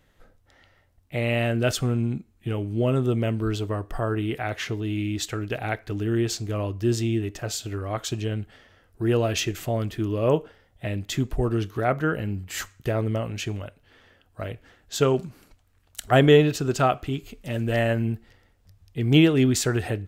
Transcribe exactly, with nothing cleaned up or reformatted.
And that's when, you know, one of the members of our party actually started to act delirious and got all dizzy. They tested her oxygen, realized she had fallen too low, and two porters grabbed her and down the mountain she went, right? So I made it to the top peak, and then immediately we started head